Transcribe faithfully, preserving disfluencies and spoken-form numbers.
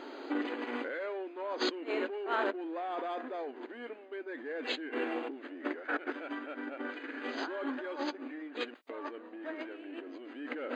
É o nosso popular Adalvir Meneghetti, o Viga. Só que é o seguinte, meus amigos e amigas, o Viga